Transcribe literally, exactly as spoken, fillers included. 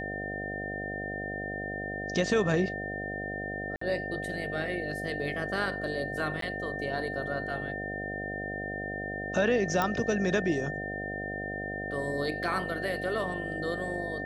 कैसे हो भाई? अरे कुछ नहीं भाई, ऐसे ही बैठा था। कल एग्जाम है तो तैयारी कर रहा था मैं। अरे एग्जाम तो कल मेरा भी है। तो एक काम करते हैं, चलो हम दोनों